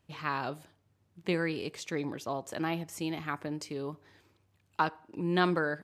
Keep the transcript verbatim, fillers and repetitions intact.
have very extreme results. And I have seen it happen to a number